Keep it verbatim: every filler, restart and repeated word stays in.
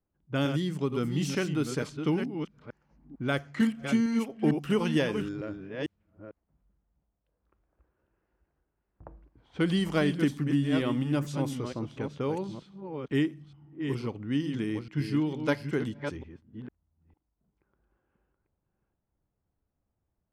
d'un livre de Michel de Certeau, La culture au pluriel. Ce livre a été publié en mille neuf cent soixante-quatorze et aujourd'hui il est toujours d'actualité.